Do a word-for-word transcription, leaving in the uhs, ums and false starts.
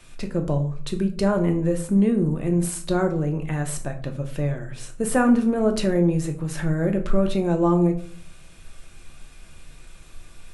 practicable to be done in this new and startling aspect of affairs. The sound of military music was heard, approaching along a